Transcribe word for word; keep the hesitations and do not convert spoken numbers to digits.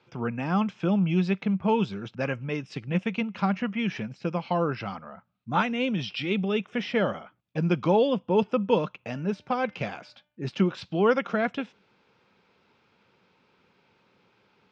with renowned film music composers that have made significant contributions to the horror genre. My name is J. Blake Fischera, and the goal of both the book and this podcast is to explore the craft of